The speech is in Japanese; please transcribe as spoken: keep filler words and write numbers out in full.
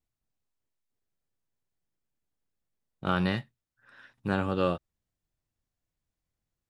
ああね。なるほど。